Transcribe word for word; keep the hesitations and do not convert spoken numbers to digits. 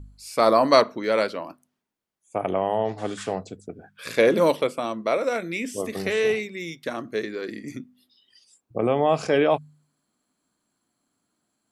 سلام بر پویا رجامند. سلام، حال شما چطوره؟ خیلی مخلصم برادر، نیستی خیلی کم پیدایی. والا ما خیلی آف...